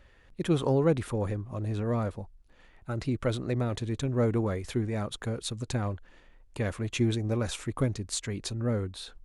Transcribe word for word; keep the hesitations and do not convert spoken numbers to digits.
It was all ready for him on his arrival, and he presently mounted it and rode away through the outskirts of the town, carefully choosing the less frequented streets and roads,